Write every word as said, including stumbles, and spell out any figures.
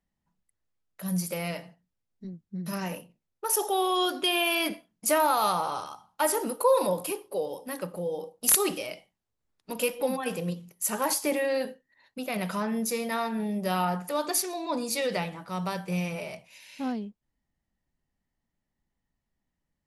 感じで、うん、うん。はい。まあ、そこで、じゃあ、あ、じゃあ向こうも結構、なんかこう、急いで、もう結婚うん、相手み、探してるみたいな感じなんだ。で、私ももうにじゅう代半ばで、はい。